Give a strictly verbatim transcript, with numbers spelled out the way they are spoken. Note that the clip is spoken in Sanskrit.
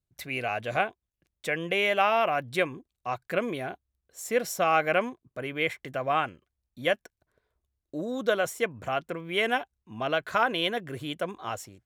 पृथ्वीराजः चण्डेलाराज्यम् आक्रम्य सिर्सागरं परिवेष्टितवान्, यत् ऊदलस्य भ्रातृव्येन मलखानेन गृहीतम् आसीत्।